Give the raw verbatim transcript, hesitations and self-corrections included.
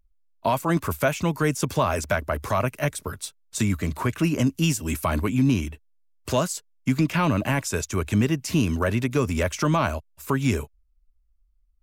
Offering professional-grade supplies backed by product experts so you can quickly and easily find what you need. Plus, you can count on access to a committed team ready to go the extra mile for you.